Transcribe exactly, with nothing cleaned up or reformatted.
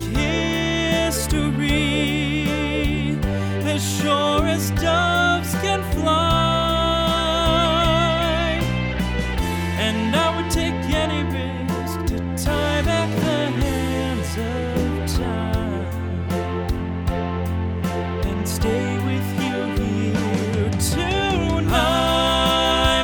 history, as sure as doves can fly. And I would take any risk to tie back the hands of time and stay with you here tonight.